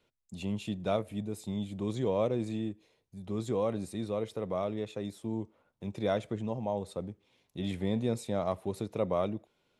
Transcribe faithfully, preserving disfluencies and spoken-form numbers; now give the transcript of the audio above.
De gente dar vida, assim, de doze horas e de doze horas, e seis horas de trabalho e achar isso, entre aspas, normal, sabe? Eles vendem, assim, a, a força de trabalho